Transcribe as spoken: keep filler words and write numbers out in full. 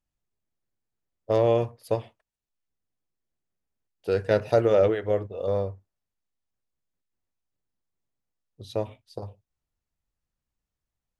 اه صح. كانت حلوة قوي برضه اه. صح صح.